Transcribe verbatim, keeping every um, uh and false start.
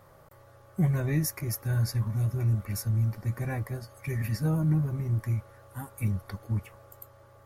Una vez que está asegurado el emplazamiento de Caracas, regresaba nuevamente a El Tocuyo.